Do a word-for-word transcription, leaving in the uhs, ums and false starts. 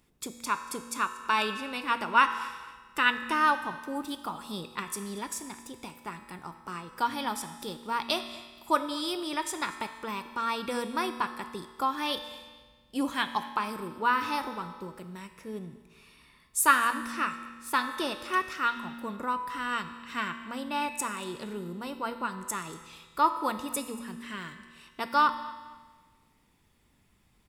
ฉุบฉับฉุบฉับไปใช่ไหมคะแต่ว่าการก้าวของผู้ที่ก่อเหตุอาจจะมีลักษณะที่แตกต่างกันออกไปก็ให้เราสังเกตว่าเอ๊ะคนนี้มีลักษณะแปลกๆไปเดินไม่ปกติก็ให้อยู่ห่างออกไปหรือว่าให้ระวังตัวกันมากขึ้นสามค่ะสังเกตท่าทางของคนรอบข้างหากไม่แน่ใจหรือไม่ไว้วางใจก็ควรที่จะอยู่ห่างๆแล้วก็